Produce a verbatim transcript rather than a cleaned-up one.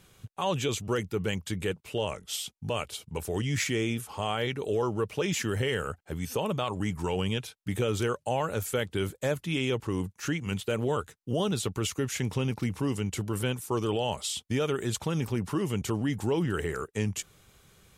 I'll just break the bank to get plugs. But before you shave, hide, or replace your hair, have you thought about regrowing it? Because there are effective F D A-approved treatments that work. One is a prescription clinically proven to prevent further loss. The other is clinically proven to regrow your hair into